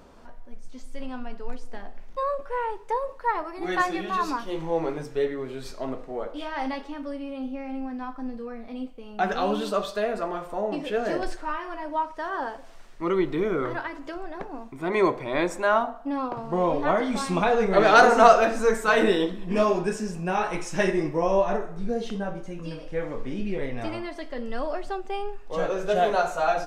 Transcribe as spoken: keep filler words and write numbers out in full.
Like just sitting on my doorstep. Don't cry, don't cry. We're gonna Wait, find so your you mama. You just came home and this baby was just on the porch. Yeah, and I can't believe you didn't hear anyone knock on the door or anything. I, I was just upstairs on my phone, you, chilling. She was crying when I walked up. What do we do? I don't, I don't know. Does that mean we're parents now? No. Bro, why are you smiling right I mean, now? I don't know. This is exciting. No, this is not exciting, bro. I don't. You guys should not be taking care of a baby right now. Do you think there's like a note or something? Well, it's definitely not size.